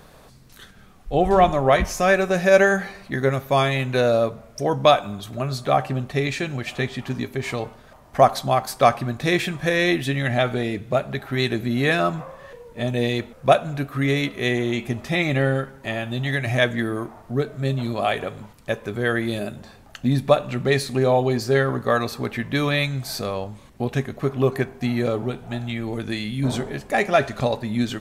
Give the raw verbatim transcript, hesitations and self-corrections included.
Over on the right side of the header, you're going to find uh, four buttons. One's documentation, which takes you to the official Proxmox documentation page. Then you're going to have a button to create a V M and a button to create a container, and then you're going to have your root menu item at the very end. These buttons are basically always there regardless of what you're doing, so we'll take a quick look at the uh, root menu, or the user. I like to call it the user